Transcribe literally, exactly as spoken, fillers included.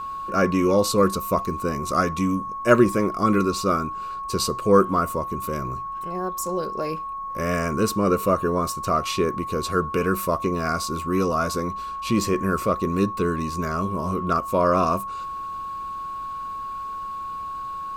I do all sorts of fucking things. I do everything under the sun to support my fucking family. Yeah, absolutely. And this motherfucker wants to talk shit because her bitter fucking ass is realizing she's hitting her fucking mid-thirties now, not far off.